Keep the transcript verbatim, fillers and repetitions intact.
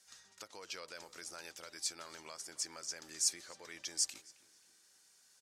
Također odajemo priznanje tradicionalnim vlasnicima zemlje i svih aboridžinskih